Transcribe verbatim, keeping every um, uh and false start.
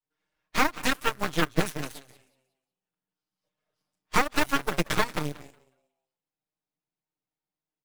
How different would your business be? How different would the company be?